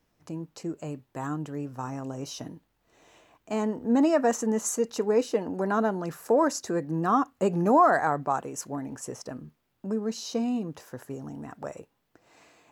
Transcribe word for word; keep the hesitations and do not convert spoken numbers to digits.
to a boundary violation. And many of us in this situation were not only forced to igno- ignore our body's warning system, we were shamed for feeling that way.